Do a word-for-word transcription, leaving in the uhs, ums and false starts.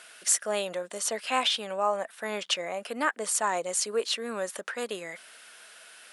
exclaimed over the Circassian walnut furniture, and could not decide as to which room was the prettier.